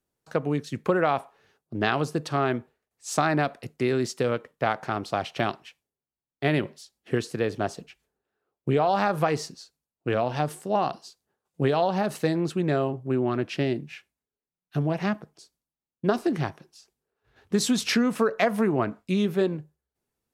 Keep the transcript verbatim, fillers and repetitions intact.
couple of weeks, you put it off. Well, now is the time. Sign up at dailystoic.com slash challenge. Anyways, here's today's message. We all have vices. We all have flaws. We all have things we know we want to change. And what happens? Nothing happens. This was true for everyone, even